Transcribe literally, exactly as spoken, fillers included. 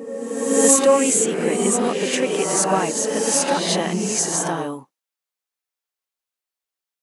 The story's secret is not the trick it describes, but the structure and use of style.